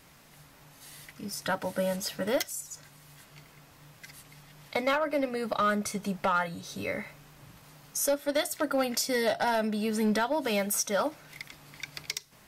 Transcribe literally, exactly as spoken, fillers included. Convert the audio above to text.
Use double bands for this. And now we're going to move on to the body here. So for this we're going to um, be using double bands still.